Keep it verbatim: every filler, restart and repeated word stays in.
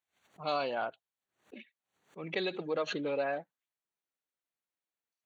हाँ यार, उनके लिए तो बुरा फ़ील हो रहा है।